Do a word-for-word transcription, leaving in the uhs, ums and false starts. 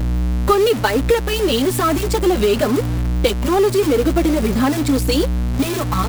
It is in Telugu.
కొన్ని బైక్లపై నేను సాధించగల వేగం టెక్నాలజీ మెరుగుపడిన విధానం చూసి నేను